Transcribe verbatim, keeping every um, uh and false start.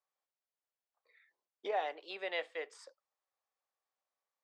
Yeah, and even if it's